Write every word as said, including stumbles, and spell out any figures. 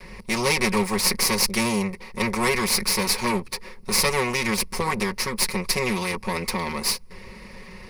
Elated over success gained and greater success hoped, the Southern leaders poured their troops continually upon Thomas.